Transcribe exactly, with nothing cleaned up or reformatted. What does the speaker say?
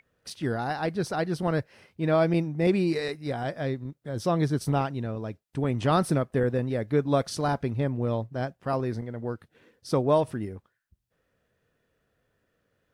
next year. I, I just, I just want to, you know, I mean, maybe, uh, yeah, I, I, as long as it's not, you know, like Dwayne Johnson up there, then yeah, good luck slapping him, Will. That probably isn't going to work so well for you.